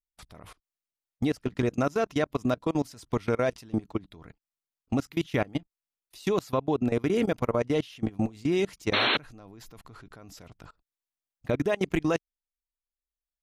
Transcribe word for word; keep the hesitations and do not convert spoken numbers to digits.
авторов. Несколько лет назад я познакомился с пожирателями культуры. Москвичами, все свободное время проводящими в музеях, театрах, на выставках и концертах. Когда они пригласили